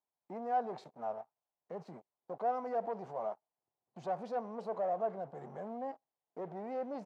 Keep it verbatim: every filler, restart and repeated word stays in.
Είναι άλλη εξυπνάρα. Έτσι. Το κάναμε για πρώτη φορά. Τους αφήσαμε μέσα στο καραβάκι να περιμένουν, επειδή εμείς